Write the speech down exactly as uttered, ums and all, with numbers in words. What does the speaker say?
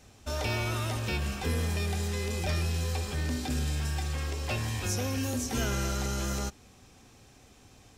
So much love.